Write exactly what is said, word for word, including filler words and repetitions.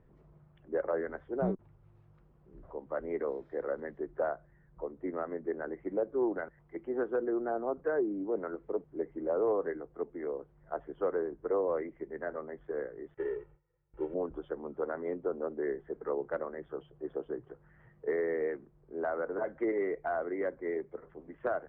de Radio Nacional, un compañero que realmente está continuamente en la legislatura, que quiso hacerle una nota y bueno, los propios legisladores, los propios asesores del P R O ahí generaron ese, ese tumulto, ese amontonamiento en donde se provocaron esos, esos hechos. Eh, la verdad que habría que profundizar